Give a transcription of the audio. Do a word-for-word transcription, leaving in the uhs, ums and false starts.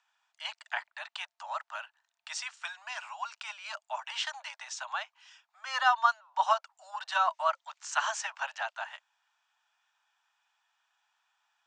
एक एक्टर के तौर पर किसी फिल्म में रोल के लिए ऑडिशन देते समय मेरा मन बहुत ऊर्जा और उत्साह से भर जाता है।